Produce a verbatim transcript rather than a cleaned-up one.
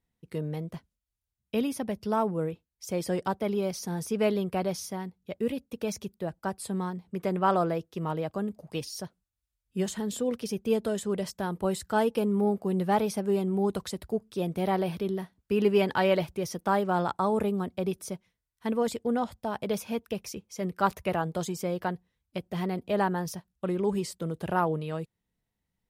kymmentä. Elizabeth Lowry seisoi ateljeessaan sivellin kädessään ja yritti keskittyä katsomaan, miten valo leikki maljakon kukissa. Jos hän sulkisi tietoisuudestaan pois kaiken muun kuin värisävyjen muutokset kukkien terälehdillä, pilvien ajelehtiessä taivaalla auringon editse, hän voisi unohtaa edes hetkeksi sen katkeran tosiseikan, että hänen elämänsä oli luhistunut raunioiksi.